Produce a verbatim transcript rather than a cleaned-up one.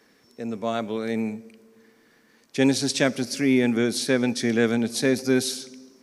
in the Bible. In Genesis chapter three and verse seven to eleven, it says this: